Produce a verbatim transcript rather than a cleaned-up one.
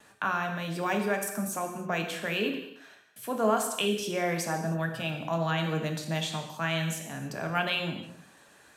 I'm a U I U X consultant by trade. For the last eight years, I've been working online with international clients and uh, running